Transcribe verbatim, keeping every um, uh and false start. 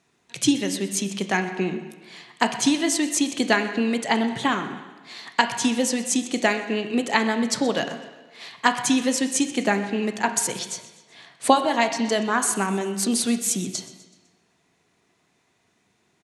Aktive Suizidgedanken. Aktive Suizidgedanken mit einem Plan. Aktive Suizidgedanken mit einer Methode. Aktive Suizidgedanken mit Absicht. Vorbereitende Maßnahmen zum Suizid.